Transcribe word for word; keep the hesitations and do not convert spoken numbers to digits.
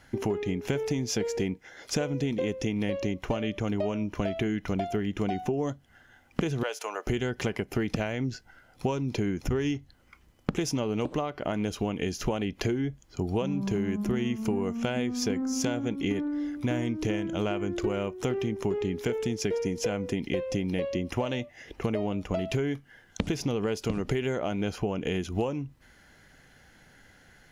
fourteen, fifteen, sixteen, seventeen, eighteen, nineteen, twenty, twenty-one, twenty-two, twenty-three, twenty-four. Place a redstone repeater, click it three times. one, two, three. Place another note block, and this one is twenty-two. So one, two, three, four, five, six, seven, eight, nine, ten, eleven, twelve, thirteen, fourteen, fifteen, sixteen, seventeen, eighteen, nineteen, twenty, twenty-one, twenty-two. Place another redstone repeater, and this one is one.